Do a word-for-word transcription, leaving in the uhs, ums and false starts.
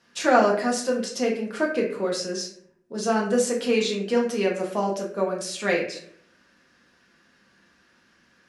Trell, accustomed to taking crooked courses, was on this occasion guilty of the fault of going straight.